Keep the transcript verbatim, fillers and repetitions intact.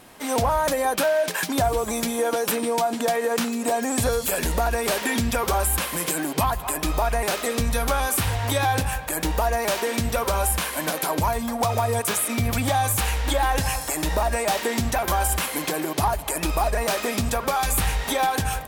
You want your third, me I go give you everything you want, girl, you need and deserve. Girl, you bad and you're dangerous. Me girl, you bad, girl, you bad and you're dangerous. Girl, girl, you bad and you're dangerous. And not a why you are why you're too serious. Girl, girl, you bad and you're dangerous. Me girl, you bad, girl, you bad and you're dangerous. Girl,